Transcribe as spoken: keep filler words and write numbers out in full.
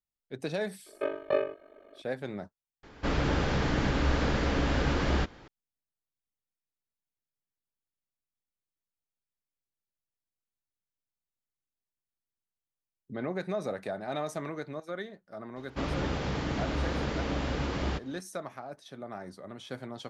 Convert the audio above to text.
انت شايف شايف انك من وجهة نظرك، يعني انا مثلا من وجهة نظري انا من وجهة نظري انا شايف ان انا لسه ما حققتش اللي انا عايزه. انا مش شايف ان انا شخص